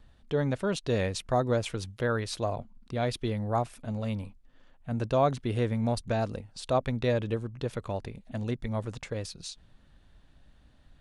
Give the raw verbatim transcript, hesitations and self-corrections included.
During the first days, progress was very slow, the ice being rough and laney, and the dogs behaving most badly, stopping dead at every difficulty and leaping over the traces.